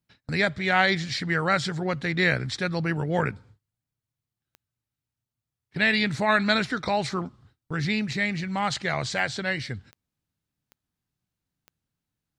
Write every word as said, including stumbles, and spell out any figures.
And the F B I agents should be arrested for what they did. Instead, they'll be rewarded. Canadian foreign minister calls for regime change in Moscow. Assassination.